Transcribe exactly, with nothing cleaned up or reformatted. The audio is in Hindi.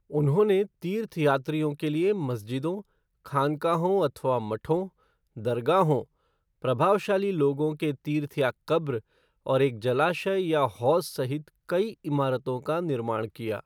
उन्होंने तीर्थयात्रियों के लिए मस्जिदों, खानकाहों अथवा मठों, दरगाहों, प्रभावशाली लोगों के तीर्थ या कब्र और एक जलाशय या हौज़ सहित कई इमारतों का निर्माण किया।